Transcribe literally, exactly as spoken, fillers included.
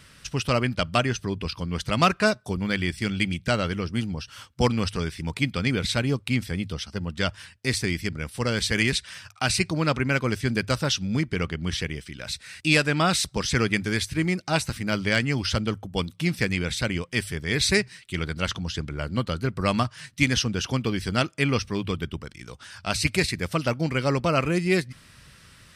Hemos puesto a la venta varios productos con nuestra marca, con una edición limitada de los mismos por nuestro decimoquinto aniversario, quince añitos hacemos ya este diciembre en Fuera de Series, así como una primera colección de tazas muy pero que muy seriefilas. Y además, por ser oyente de streaming, hasta final de año, usando el cupón quince aniversario F D S, que lo tendrás como siempre en las notas del programa, tienes un descuento adicional en los productos de tu pedido. Así que si te falta algún regalo para Reyes,